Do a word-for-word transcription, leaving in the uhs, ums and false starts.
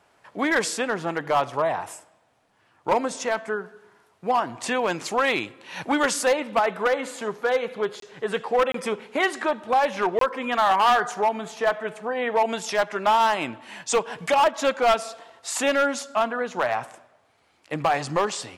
We are sinners under God's wrath. Romans chapter one, two, and three. We were saved by grace through faith, which is according to His good pleasure working in our hearts. Romans chapter three, Romans chapter nine. So God took us sinners under His wrath, and by His mercy,